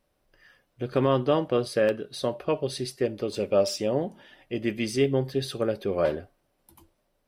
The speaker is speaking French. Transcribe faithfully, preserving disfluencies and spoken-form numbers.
Le commandant possède son propre système d'observation et de visée monté sur la tourelle.